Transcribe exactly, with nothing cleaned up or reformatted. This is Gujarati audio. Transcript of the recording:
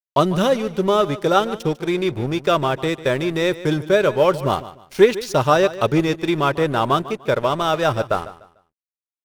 અંધાયુધ્ધમાં વિકલાંગ છોકરીની ભૂમિકા માટે તેણીને ફિલ્મફેર એવોર્ડ્સમાં શ્રેષ્ઠ સહાયક અભિનેત્રી માટે નામાંકિત કરવામાં આવ્યાં હતાં.